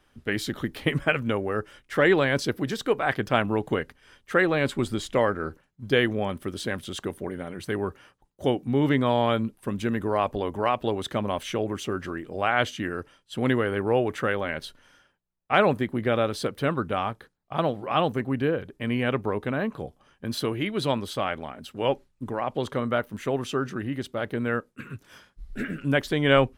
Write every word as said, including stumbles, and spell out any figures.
basically came out of nowhere. Trey Lance, if we just go back in time real quick, Trey Lance was the starter day one for the San Francisco forty-niners. They were, quote, moving on from Jimmy Garoppolo. Garoppolo was coming off shoulder surgery last year. So anyway, they roll with Trey Lance. I don't think we got out of September, Doc. I don't I don't think we did. And he had a broken ankle. And so he was on the sidelines. Well, Garoppolo's coming back from shoulder surgery. He gets back in there. Next thing you know,